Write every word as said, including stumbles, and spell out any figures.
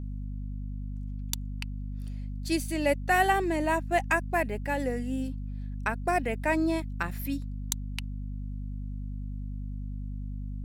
Tsi si le ta la me la ƒe akpa ɖeka le ɣi, akpa ɖeka nye afi.